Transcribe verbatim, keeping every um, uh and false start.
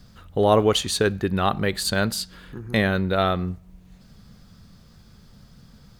A lot of what she said did not make sense. Mm-hmm. And um,